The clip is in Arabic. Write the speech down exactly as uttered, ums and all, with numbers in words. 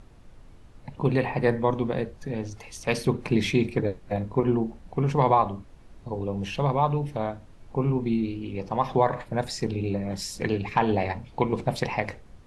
كل الحاجات برضو بقت تحس تحسه كليشيه كده، يعني كله كله شبه بعضه، أو لو مش شبه بعضه فكله بيتمحور في نفس ال- الحلة، يعني كله في نفس الحاجة.